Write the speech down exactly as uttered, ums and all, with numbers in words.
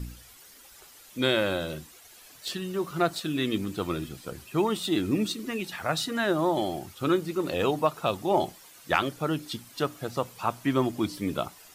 네. 칠육일칠 님이 문자 보내주셨어요. 효은씨, 음식 내기 잘하시네요. 저는 지금 애호박하고 양파를 직접 해서 밥 비벼 먹고 있습니다.